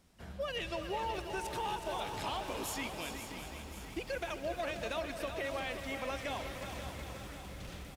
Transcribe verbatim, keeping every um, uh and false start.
What in the world is this combo? A combo sequence. He could have had one more hit. No, it's okay, Ryan Key, but let's go.